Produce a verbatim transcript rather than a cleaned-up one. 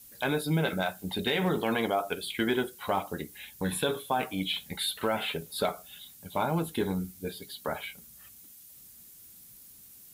And this is Minute Math, and today we're learning about the distributive property. We simplify each expression. So, if I was given this expression,